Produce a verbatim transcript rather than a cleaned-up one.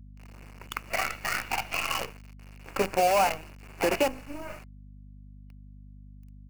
Good boy. Do it again.